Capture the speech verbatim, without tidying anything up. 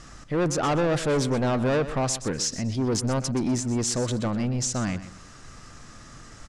Herod's other affairs were now very prosperous, and he was not to be easily assaulted on any side.